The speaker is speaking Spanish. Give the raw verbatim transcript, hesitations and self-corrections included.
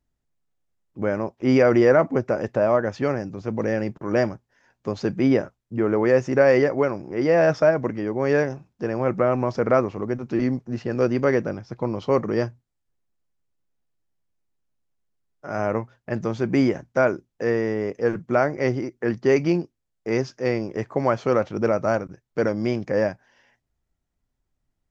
Bueno, y Gabriela pues está, está de vacaciones, entonces por ella no hay problema. Entonces, pilla, yo le voy a decir a ella, bueno, ella ya sabe porque yo con ella tenemos el plan armado hace rato, solo que te estoy diciendo a ti para que te anexes con nosotros ya. Claro, entonces pilla, tal, eh, el plan es, i- el check-in es, en, es como a eso de las tres de la tarde, pero en Minca ya.